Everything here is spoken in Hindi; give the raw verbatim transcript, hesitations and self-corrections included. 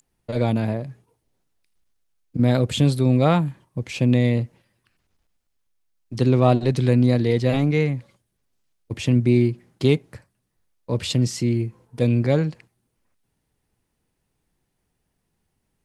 क्या गाना है? मैं ऑप्शंस दूंगा। ऑप्शन ए, दिल वाले दुल्हनिया ले जाएंगे। Option B, kick. Option C, दंगल।